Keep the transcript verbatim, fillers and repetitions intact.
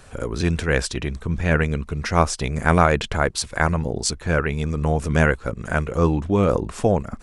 uh, was interested in comparing and contrasting allied types of animals occurring in the North American and Old World fauna.